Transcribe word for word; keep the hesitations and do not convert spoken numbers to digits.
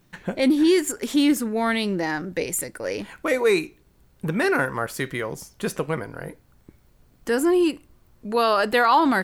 And he's he's warning them, basically. Wait, wait. The men aren't marsupials. Just the women, right? Doesn't he... Well, they're all